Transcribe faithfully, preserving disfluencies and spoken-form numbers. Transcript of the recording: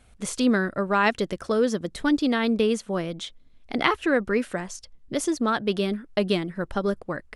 The steamer arrived at the close of a twenty-nine days voyage, and after a brief rest, Missus Mott began again her public work.